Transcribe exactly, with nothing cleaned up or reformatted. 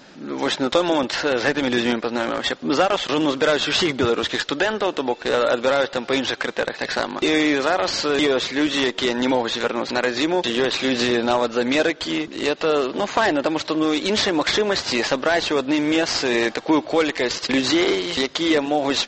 Ось на той момент з гэтымі людзьмі пазнаёміўся. Зараз ужо назбіраюць усіх беларускіх студэнтаў, то бок адбіраюць там па іншых крытэрыях таксама. І зараз ёсць людзі, якія не могуць вярнуцца на радзіму, ёсць людзі нават з Амерыкі. І это, ну, файна, таму што, ну, іншай магчымасці сабраць у адным месцы такую колькасць людзей, якія могуць